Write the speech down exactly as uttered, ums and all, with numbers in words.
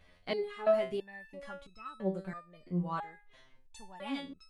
And how had the American come to dabble the government in water? To what end?